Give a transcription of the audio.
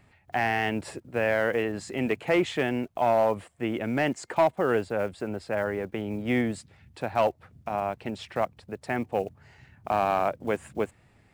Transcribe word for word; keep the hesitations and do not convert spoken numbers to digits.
and there is indication of the immense copper reserves in this area being used to help uh, construct the temple uh, with, with